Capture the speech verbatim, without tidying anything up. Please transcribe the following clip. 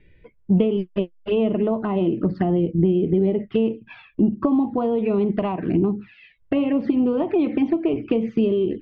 de leerlo a él, o sea, de, de, de ver qué, cómo puedo yo entrarle, ¿no? Pero sin duda que yo pienso que, que si el,